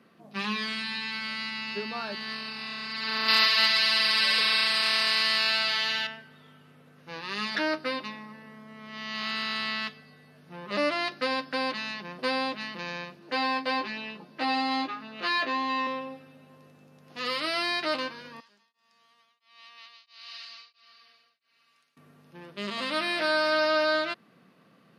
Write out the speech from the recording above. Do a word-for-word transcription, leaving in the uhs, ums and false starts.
Too much.